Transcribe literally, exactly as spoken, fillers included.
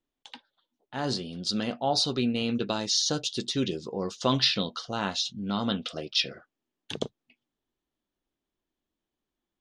Azines may also be named by substitutive or functional class nomenclature.